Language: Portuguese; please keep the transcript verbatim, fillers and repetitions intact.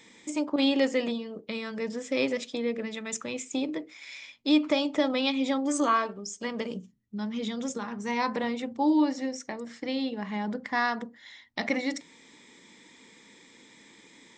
cinco ilhas ali em em Angra dos Reis, acho que Ilha Grande é mais conhecida, e tem também a região dos lagos, lembrei, o nome é região dos lagos, aí abrange Búzios, Cabo Frio, Arraial do Cabo. Acredito